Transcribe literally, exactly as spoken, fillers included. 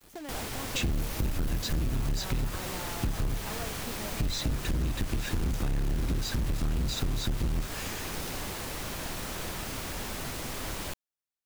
She never lets anyone escape. He seemed to me to be filled by an endless and divine source of love.